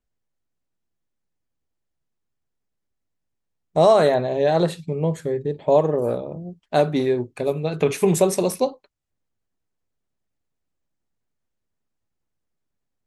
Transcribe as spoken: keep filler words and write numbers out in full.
اه يعني هي قلشت منهم شويتين حوار آه، ابي والكلام ده. انت بتشوف المسلسل اصلا؟